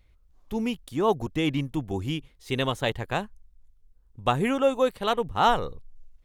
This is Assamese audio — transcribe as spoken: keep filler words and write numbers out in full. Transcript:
তুমি কিয় গোটেই দিনটো বহি চিনেমা চাই থাকা? বাহিৰলৈ গৈ খেলাটো ভাল!